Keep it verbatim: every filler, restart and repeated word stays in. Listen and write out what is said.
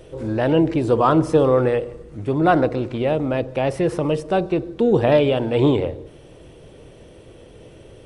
Lenin की ज़ुबान से उन्होंने जुमला नकल किया, मैं कैसे समझता कि तू है या नहीं है।